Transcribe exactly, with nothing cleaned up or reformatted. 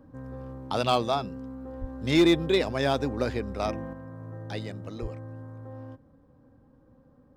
அதனால்தான் நீரின்றி அமையாது உலகென்றார் ஐயன் வள்ளுவர்.